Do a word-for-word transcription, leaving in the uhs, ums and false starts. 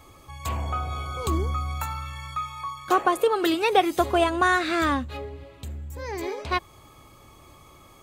Hmm. Kau pasti membelinya dari toko yang mahal.